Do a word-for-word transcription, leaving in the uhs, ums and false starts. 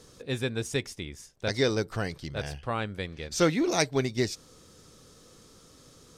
is in the sixties. That's, I get a little cranky, man. That's prime Vingan. So you like when he gets